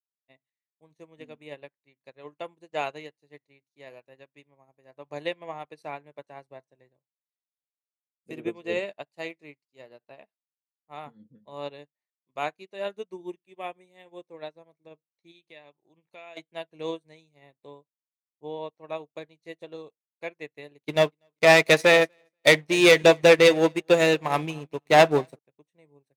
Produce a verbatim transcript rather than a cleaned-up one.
हैं, उनसे मुझे हुँ। कभी अलग ट्रीट कर रहे हैं, उल्टा मुझे ज़्यादा ही अच्छे से ट्रीट किया जाता है जब भी मैं वहाँ पे जाता हूँ, भले मैं वहाँ पे साल में पचास बार चले जाऊँ। फिर भी बिल्कुल मुझे सही। अच्छा ही ट्रीट किया जाता है। हाँ, हुँ, हुँ। और बाकी तो यार जो दूर की मामी हैं वो थोड़ा-सा मतलब ठीक है, अब उनका इतना क्लोज़ नहीं है, तो वो थोड़ा ऊपर-नीचे चलो कर देते हैं, लेकिन अब क्या है कैसे at the end of the day वो भी तो है मामी, तो क्या बोल सकते हैं, कुछ नहीं बोल सकते।